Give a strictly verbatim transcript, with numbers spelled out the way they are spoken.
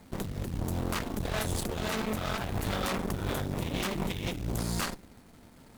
That's when my company